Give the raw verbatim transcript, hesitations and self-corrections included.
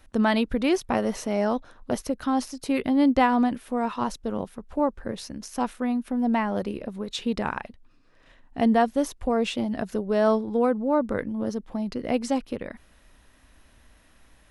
The money produced by the sale was to constitute an endowment for a hospital for poor persons suffering from the malady of which he died. And of this portion of the will Lord Warburton was appointed executor.